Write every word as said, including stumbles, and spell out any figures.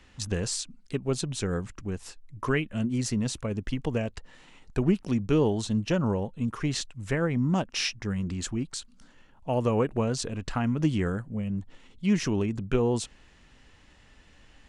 this, it was observed with great uneasiness by the people that the weekly bills in general increased very much during these weeks, although it was at a time of the year when usually the bills